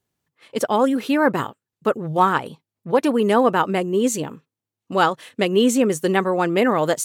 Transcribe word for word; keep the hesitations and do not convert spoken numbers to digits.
It's all you hear about. But why? What do we know about magnesium? Well, magnesium is the number one mineral that